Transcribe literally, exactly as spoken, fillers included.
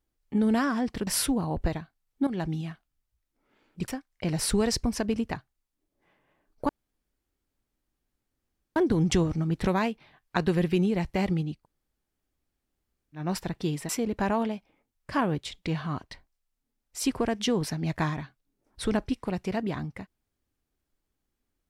non ha altro la sua opera, non la mia. Questa è la sua responsabilità. Quando un giorno mi trovai a dover venire a termini la nostra chiesa, se le parole "Courage, dear heart", sii coraggiosa, mia cara, su una piccola tela bianca,